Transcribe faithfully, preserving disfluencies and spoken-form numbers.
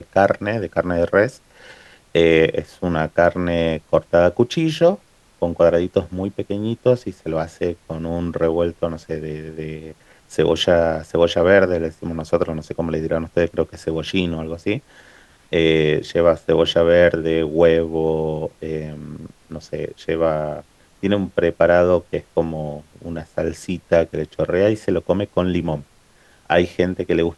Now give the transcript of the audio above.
carne, de carne de res. Eh, es una carne cortada a cuchillo, con cuadraditos muy pequeñitos, y se lo hace con un revuelto, no sé, de, de cebolla, cebolla verde, le decimos nosotros, no sé cómo le dirán ustedes, creo que es cebollín o algo así. Eh, lleva cebolla verde, huevo, eh, no sé, lleva... Tiene un preparado que es como una salsita que le chorrea y se lo come con limón. Hay gente que le gusta